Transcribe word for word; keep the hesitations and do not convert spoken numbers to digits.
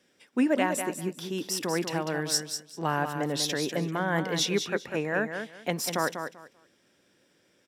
We would, we would ask, ask that you keep, keep Storytellers Live Ministry in mind as you prepare and start